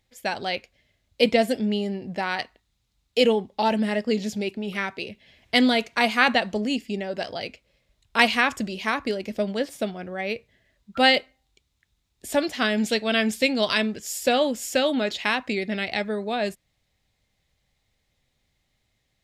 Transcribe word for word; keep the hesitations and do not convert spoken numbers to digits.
that like it doesn't mean that it'll automatically just make me happy. And like I had that belief, you know, that like I have to be happy like if I'm with someone, right? But sometimes like when I'm single, I'm so so much happier than I ever was.